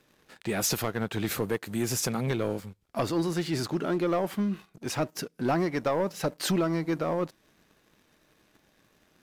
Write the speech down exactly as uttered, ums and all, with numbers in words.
Die erste Frage natürlich vorweg, wie ist es denn angelaufen? Aus unserer Sicht ist es gut angelaufen. Es hat lange gedauert, es hat zu lange gedauert.